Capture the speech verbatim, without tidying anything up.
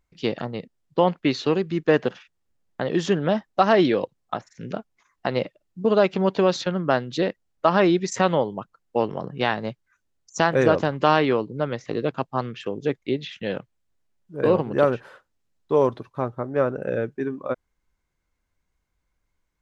ki hani don't be sorry be better. Hani üzülme daha iyi ol aslında. Hani buradaki motivasyonun bence daha iyi bir sen olmak olmalı. Yani sen Eyvallah. zaten daha iyi olduğunda mesele de kapanmış olacak diye düşünüyorum. Doğru Eyvallah. Yani mudur? doğrudur kankam. Yani e, benim